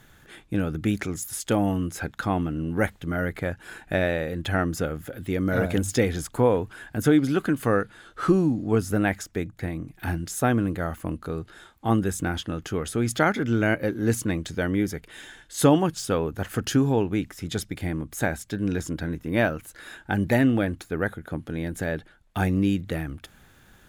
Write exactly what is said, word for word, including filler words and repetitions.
You know, the Beatles, the Stones had come and wrecked America uh, in terms of the American uh, status quo. And so he was looking for who was the next big thing. And Simon and Garfunkel on this national tour. So he started le- listening to their music, so much so that for two whole weeks he just became obsessed, didn't listen to anything else, and then went to the record company and said, I need them.